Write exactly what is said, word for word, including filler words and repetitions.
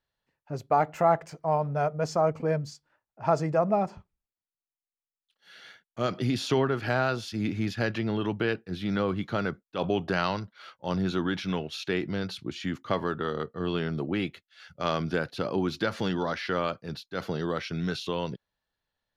has backtracked on uh, missile claims. Has he done that? Um, he sort of has. He, he's hedging a little bit. As you know, he kind of doubled down on his original statements, which you've covered uh, earlier in the week, um, that uh, it was definitely Russia. It's definitely a Russian missile. And